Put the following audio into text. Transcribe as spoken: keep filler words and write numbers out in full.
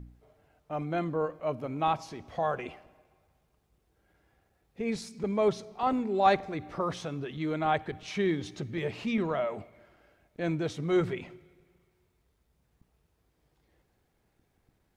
a member of the Nazi Party. He's the most unlikely person that you and I could choose to be a hero in this movie.